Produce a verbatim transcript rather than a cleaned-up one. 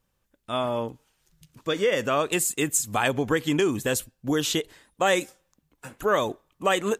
Um, but yeah, dog, it's it's viable breaking news. That's where shit. Like, bro, like li-